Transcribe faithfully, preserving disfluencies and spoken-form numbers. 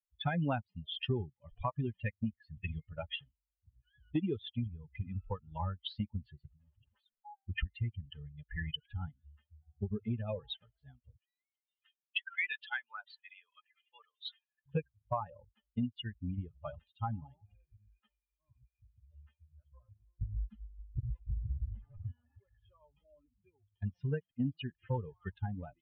Time-lapse and strobe are popular techniques in video production. Video Studio can import large sequences of movies, which were taken during a period of time, over eight hours, for example. To create a time-lapse video of your photos, click File, Insert Media Files Timeline. And select Insert Photo for time-lapse.